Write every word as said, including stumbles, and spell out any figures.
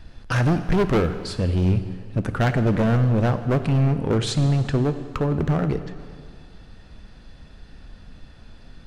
"I've eat paper," said he, at the crack of the gun, without looking or seeming to look toward the target.